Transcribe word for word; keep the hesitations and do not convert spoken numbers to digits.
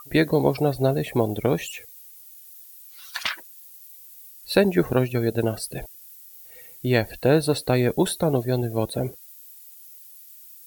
W jego można znaleźć mądrość. Sędziów, rozdział jedenasty. Jefte zostaje ustanowiony wodzem.